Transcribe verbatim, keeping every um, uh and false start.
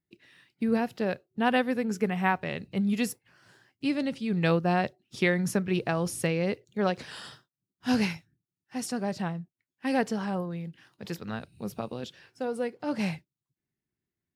you have to, not everything's going to happen. And you just, even if you know that, hearing somebody else say it, you're like, okay, I still got time. I got till Halloween, which is when that was published. So I was like, okay,